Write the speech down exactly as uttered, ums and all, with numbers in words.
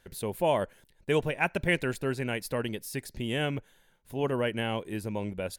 so far. They will play at the Panthers Thursday night starting at six p.m. Florida right now is among the best